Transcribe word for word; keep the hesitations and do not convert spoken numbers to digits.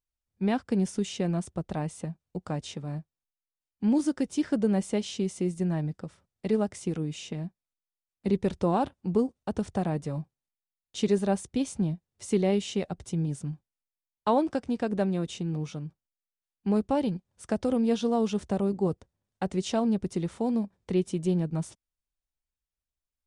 мягко несущая нас по трассе, укачивая. Музыка, тихо доносящаяся из динамиков, релаксирующая. Репертуар был от Авторадио. Через раз песни, вселяющие оптимизм. А он как никогда мне очень нужен. Мой парень, с которым я жила уже второй год, отвечал мне по телефону третий день однословно.